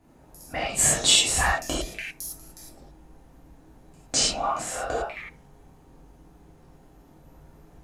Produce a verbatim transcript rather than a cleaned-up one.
每次去三 D， 青黄色的